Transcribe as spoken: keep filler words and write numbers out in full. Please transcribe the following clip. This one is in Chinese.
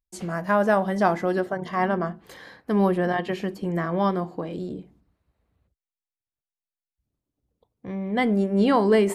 起嘛，他要在我很小时候就分开了嘛，那么我觉得这是挺难忘的回忆。嗯，那你你有类似